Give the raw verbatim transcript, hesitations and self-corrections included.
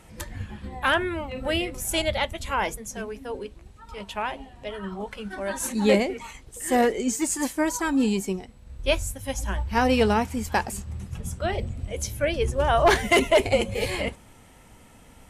Um, we've seen it advertised, and so we thought we'd yeah, try it. Better than walking for us. Yeah. So is this the first time you're using it? Yes, the first time. How do you like this bus? It's good. It's free as well.